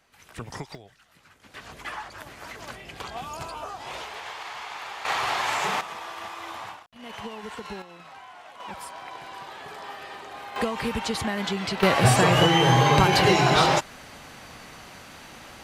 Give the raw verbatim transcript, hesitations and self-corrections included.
좀 크고. With the ball. It's goalkeeper just managing to get a save on Bunting.